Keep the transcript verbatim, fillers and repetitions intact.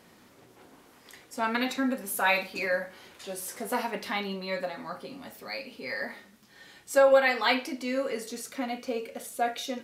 So I'm going to turn to the side here just because I have a tiny mirror that I'm working with right here. So what I like to do is just kind of take a section